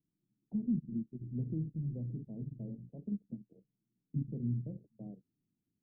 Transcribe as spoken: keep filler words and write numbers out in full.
Currently its location is occupied by a shopping center featuring best buy.